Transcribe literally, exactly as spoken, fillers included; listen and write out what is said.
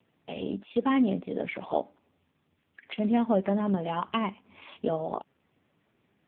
哎七八年级的时候，成天会跟他们聊爱，有